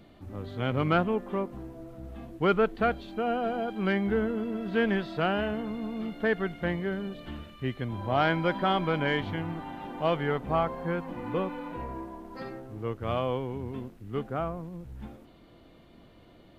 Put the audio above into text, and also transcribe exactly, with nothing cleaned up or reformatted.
A sentimental crook with a touch that lingers in his sand-papered fingers, he can find the combination of your pocketbook. Look out, look out.